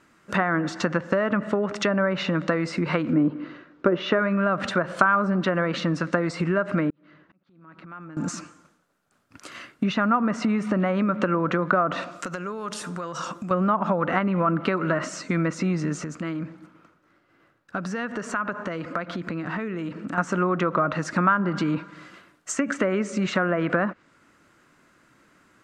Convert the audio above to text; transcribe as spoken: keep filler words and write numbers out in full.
Parents to the third and fourth generation of those who hate me, but showing love to a thousand generations of those who love me and keep my commandments. You shall not misuse the name of the Lord your God, for the Lord will, will not hold anyone guiltless who misuses his name. Observe the Sabbath day by keeping it holy, as the Lord your God has commanded you. Six days you shall labor